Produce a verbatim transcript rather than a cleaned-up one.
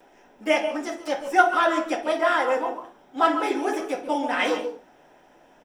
เด็กมันจะเก็บเสื้อผ้าเลยเก็บไม่ได้เลยเพราะมันไม่รู้ว่าจะเก็บตรงไหน